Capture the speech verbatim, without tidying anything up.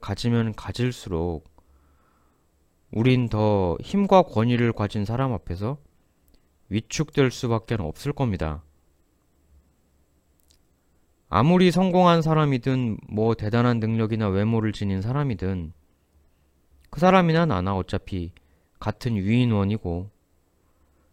가지면 가질수록 우린 더 힘과 권위를 가진 사람 앞에서 위축될 수밖에 없을 겁니다. 아무리 성공한 사람이든 뭐 대단한 능력이나 외모를 지닌 사람이든 그 사람이나 나나 어차피 같은 유인원이고